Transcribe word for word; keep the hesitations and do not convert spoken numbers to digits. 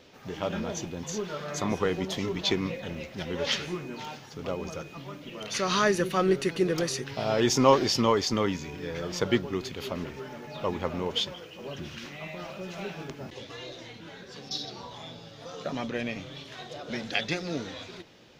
They had an accident somewhere between Bichim and Nyamebetri. So that was that. So how is the family taking the message? Uh, it's not, it's not, it's not easy. Uh, it's a big blow to the family, but we have no option.